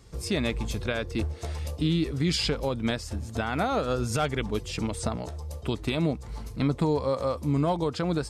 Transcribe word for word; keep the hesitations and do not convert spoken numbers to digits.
Neki će trajati i više od mjesec dana. Zagrebot ćemo samo tu temu. Ima tu uh, mnogo o čemu da se